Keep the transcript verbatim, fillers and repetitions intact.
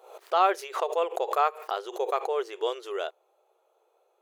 তাৰ যিসকল ককাক আজো ককাকৰ জীৱন জোৰা